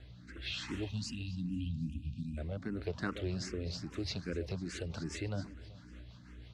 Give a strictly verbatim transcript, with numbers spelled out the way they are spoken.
Dar mai pentru că teatrul este o instituție care trebuie să întrețină